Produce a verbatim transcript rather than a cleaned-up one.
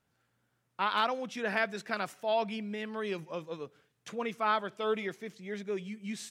I, I don't want you to have this kind of foggy memory of, of, of twenty-five or thirty or fifty years ago. You, you